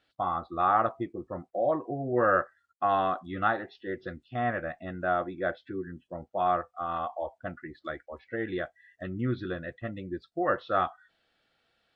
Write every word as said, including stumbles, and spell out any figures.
fans, a lot of people from all over uh, United States and Canada, and uh, we got students from far uh, off countries like Australia and New Zealand attending this course. Uh,